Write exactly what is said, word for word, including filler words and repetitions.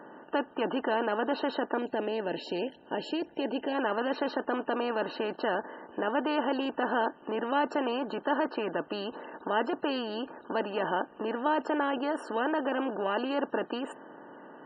सप्तत्यधिक नवदशशतं तमे वर्षे अशीत्यधिक नवदशशतं तमे वर्षे च नवदेहलीतः निर्वाचने जितः चेदपि वाजपेयी वर्यः निर्वाचनाय स्वनगरं ग्वालियर् प्रति